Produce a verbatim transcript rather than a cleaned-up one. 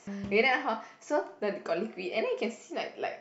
okay then hor so the got liquid and then you can see like like